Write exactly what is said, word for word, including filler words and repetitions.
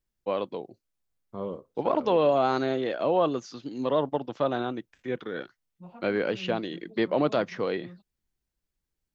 برضه. اه ف وبرضه يعني هو الاستثمار برضه فعلا يعني كتير ما بيبقاش، يعني بيبقى متعب شوية.